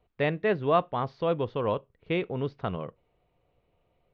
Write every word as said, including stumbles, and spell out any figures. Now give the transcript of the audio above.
তেন্তে যোৱা পাঁচ ছয় বছৰত সেই অনুষ্ঠানৰ